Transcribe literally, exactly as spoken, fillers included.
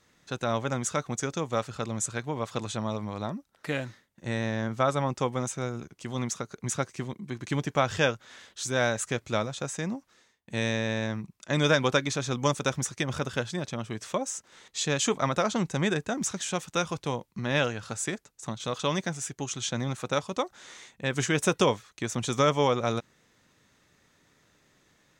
שאתה עובד על משחק, מוציא אותו, ואף אחד לא משחק בו, ואף אחד לא שמע עליו מעולם. כן. ואז אמרנו, טוב, בוא נעשה כיוון משחק, משחק בכיוון טיפה אחר, שזה האסקייפ לאללה שעשינו. היינו עדיין באותה גישה של בוא נפתח משחקים אחד אחרי השני, עד שמשהו יתפוס. ששוב, המטרה שלנו תמיד הייתה משחק שאפשר לפתח אותו מהר יחסית, זאת אומרת, שעכשיו לא ניכנס לסיפור של שנים לפתח אותו, ושהוא יצא טוב, כי זאת אומרת שזה לא יבוא על...